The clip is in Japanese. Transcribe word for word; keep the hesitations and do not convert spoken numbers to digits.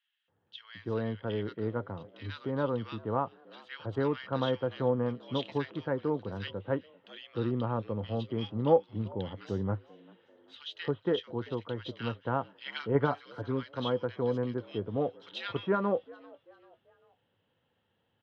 上演される映画館、日程などについては、風を捕まえた少年の公式サイトをご覧ください。ドリームハートのホームページにもリンクを貼っております。そしてご紹介してきました映画、風を捕まえた少年ですけれども、こちらの